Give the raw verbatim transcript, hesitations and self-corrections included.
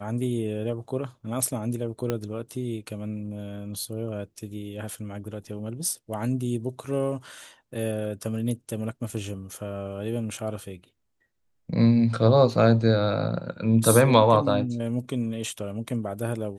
عندي لعب كورة. أنا أصلا عندي لعب كورة دلوقتي كمان آه، نص ساعة وهبتدي أقفل معاك دلوقتي أول ما ألبس، وعندي بكرة آه، تمرينة ملاكمة في الجيم، فغالبا مش هعرف أجي. مم، خلاص عادي، آه، بس متابعين مع بعض عادي. ممكن ممكن قشطة، ممكن بعدها لو